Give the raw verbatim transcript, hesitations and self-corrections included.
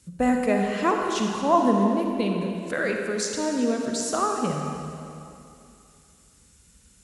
Becca, how could you call him a nickname the very first time you ever saw him?